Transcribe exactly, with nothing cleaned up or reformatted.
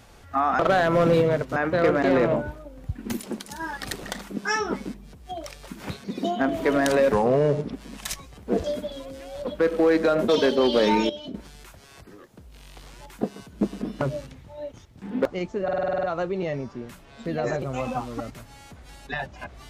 हाँ एमो नहीं मेरे पास। एम के मैं ले रहा हूँ, एम के मैं ले रहा हूँ। पे कोई गन तो दे दो भाई। एक से ज्यादा भी नहीं आनी चाहिए, से ज्यादा कम हो जाता।